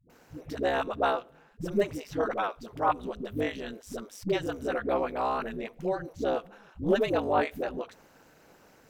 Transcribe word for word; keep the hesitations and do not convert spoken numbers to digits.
to them about some things he's heard about, some problems with divisions, some schisms that are going on, and the importance of living a life that looks